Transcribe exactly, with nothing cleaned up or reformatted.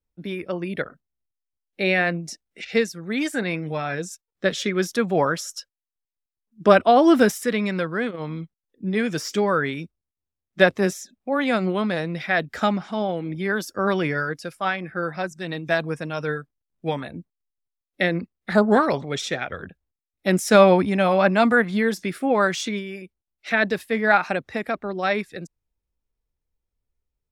be a leader. And his reasoning was that she was divorced, but all of us sitting in the room knew the story that this poor young woman had come home years earlier to find her husband in bed with another woman, and her world was shattered. And so, you know, a number of years before, she had to figure out how to pick up her life and